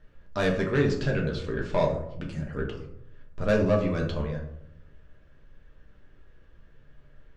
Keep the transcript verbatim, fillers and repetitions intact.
I have the greatest tenderness for your father, he began hurriedly, but I love you, Antonia.